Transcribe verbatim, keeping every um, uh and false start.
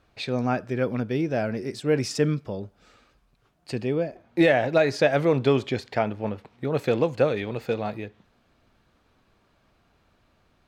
and like they don't want to be there, and it's really simple to do it. Yeah, like you said, everyone does just kind of want to. You want to feel loved, don't you? You want to feel like you.